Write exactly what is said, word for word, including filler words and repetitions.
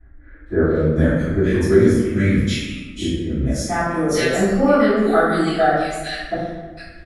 They're in there. But it's but it's drainage. It, you know, it's Absolutely. That's And poor and poor really bad use that.